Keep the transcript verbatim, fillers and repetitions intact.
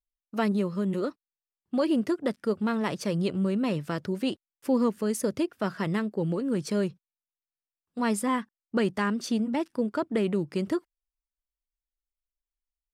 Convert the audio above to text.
và nhiều hơn nữa. Mỗi hình thức đặt cược mang lại trải nghiệm mới mẻ và thú vị, phù hợp với sở thích và khả năng của mỗi người chơi. Ngoài ra, bảy tám chín bet cung cấp đầy đủ kiến thức